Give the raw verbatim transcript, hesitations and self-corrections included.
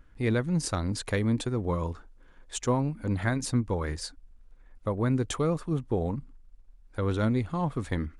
The eleven sons came into the world, strong and handsome boys. But when the twelfth was born, there was only half of him